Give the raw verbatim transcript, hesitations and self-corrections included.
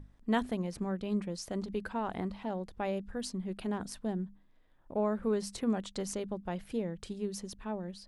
Nothing is more dangerous than to be caught and held by a person who cannot swim, or who is too much disabled by fear to use his powers.